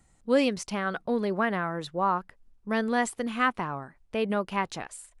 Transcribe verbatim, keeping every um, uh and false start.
Williamstown, only one hour's walk. Run less than half hour. They'd no catch us.